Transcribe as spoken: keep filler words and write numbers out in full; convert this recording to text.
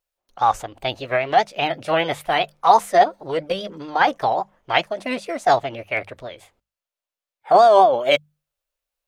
Awesome. Thank you very much. And joining us tonight also would be Michael. Michael, introduce yourself and your character, please. Hello. It